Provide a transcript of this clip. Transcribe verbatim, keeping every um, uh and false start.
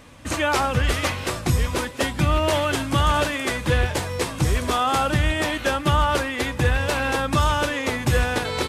شعري وتقول ما اريده ما اريده ما اريده ما اريده